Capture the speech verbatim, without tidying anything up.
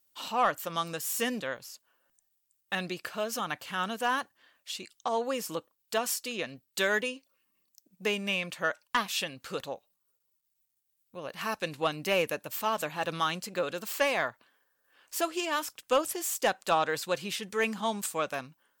hearth among the cinders. And because on account of that she always looked dusty and dirty, they named her Aschenputtel. Well, it happened one day that the father had a mind to go to the fair. So he asked both his stepdaughters what he should bring home for them.